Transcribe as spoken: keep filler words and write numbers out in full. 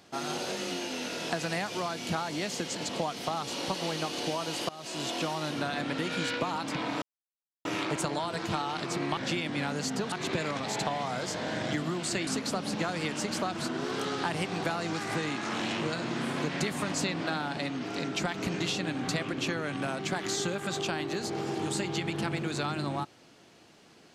Uh, as an outride car, yes, it's, it's quite fast. Probably not quite as fast as John and, uh, and Mediki's, but it's a lighter car. It's a much gym. You know, there's still much better on its tyres. You will see six laps to go here. Six laps at Hidden Valley with the the, the difference in, uh, in in track condition and temperature and uh, track surface changes. You'll see Jimmy come into his own in the last.